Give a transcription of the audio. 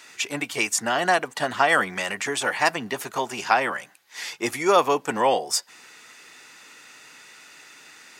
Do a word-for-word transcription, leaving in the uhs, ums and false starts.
which indicates nine out of ten hiring managers are having difficulty hiring. If you have open roles,